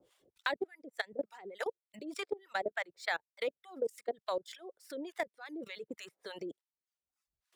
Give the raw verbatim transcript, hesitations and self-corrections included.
అటువంటి సందర్భాలలో, డిజిటల్ మల పరీక్ష రెక్టోవెసికల్ పౌచ్లో సున్నితత్వాన్ని వెలికితీస్తుంది.